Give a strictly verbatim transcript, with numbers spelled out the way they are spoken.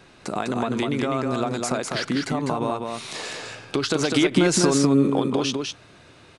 Der eine Mann weniger eine lange Zeit gespielt haben, aber durch das Ergebnis und, und, und durch